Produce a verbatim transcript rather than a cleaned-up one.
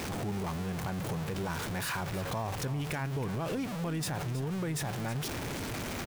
คุณหวังเงินปันผลเป็นหลักนะครับแล้วก็จะมีการบ่นว่าเอ้ยบริษัทนู้นบริษัทนั้น